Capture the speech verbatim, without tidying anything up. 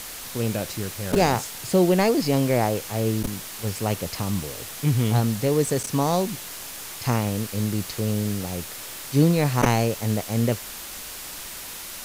explain that to your parents? Yeah. So when I was younger, I, I was like a tomboy. Mm-hmm. Um, there was a small time in between like junior high and the end of